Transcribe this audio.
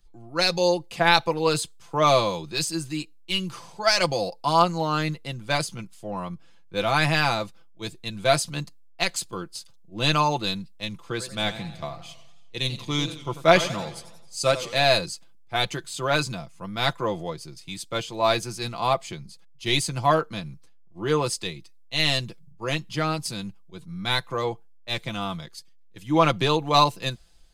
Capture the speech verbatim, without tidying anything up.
Rebel Capitalist Pro. This is the incredible online investment forum that I have with investment experts Lyn Alden and Chris, Chris McIntosh. It includes professionals such as Patrick Ceresna from Macro Voices. He specializes in options. Jason Hartman, real estate, and Brent Johnson with macroeconomics. If you want to build wealth in